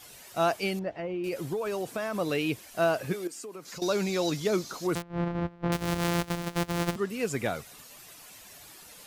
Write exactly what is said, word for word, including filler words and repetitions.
uh, in a royal family uh, whose sort of colonial yoke was one hundred years ago.